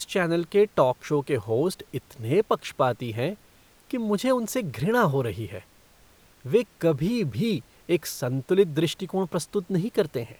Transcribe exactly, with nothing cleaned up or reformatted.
Channel के talk show के host इतने पक्षपाती हैं कि मुझे उनसे घृणा हो रही है। वे कभी भी एक संतुलित दृष्टिकोण प्रस्तुत नहीं करते हैं।